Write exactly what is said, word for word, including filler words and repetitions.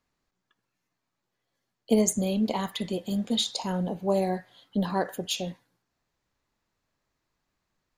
It is named after the English town of Ware in Hertfordshire.